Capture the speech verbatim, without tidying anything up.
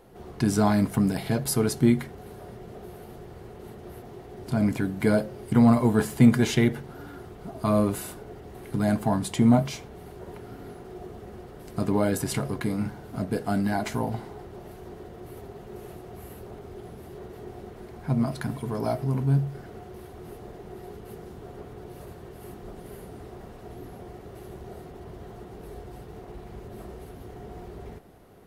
design from the hip, so to speak. Design with your gut. You don't want to overthink the shape of your landforms too much. Otherwise they start looking a bit unnatural. Have the mouths kind of overlap a little bit.